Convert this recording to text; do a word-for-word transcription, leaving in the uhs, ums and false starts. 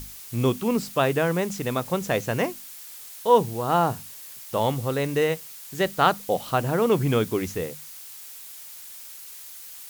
নতুন স্পাইডাৰ-মেন চিনেমাখন চাইছানে? অহ ৱাহ, টম হলেণ্ডে যে তাত অসাধাৰণ অভিনয় কৰিছে।